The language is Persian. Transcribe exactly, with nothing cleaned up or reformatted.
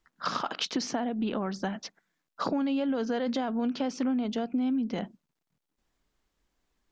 خاک تو سر بی ارزت. خونه یه لوزر جوون کسی رو نجات نمیده.